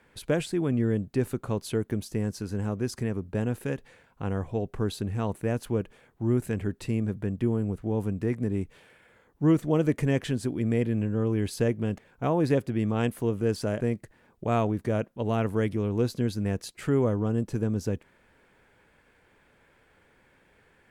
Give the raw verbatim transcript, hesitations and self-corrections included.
especially when you're in difficult circumstances, and how this can have a benefit on our whole person health. That's what Ruth and her team have been doing with Woven Dignity. Ruth, one of the connections that we made in an earlier segment, I always have to be mindful of this. I think, wow, we've got a lot of regular listeners, and that's true. I run into them as I